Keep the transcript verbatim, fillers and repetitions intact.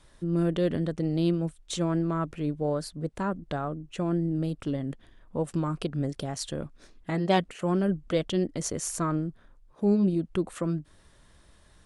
murdered under the name of John Marbury was, without doubt, John Maitland of Market Milcaster, and that Ronald Breton is his son, whom you took from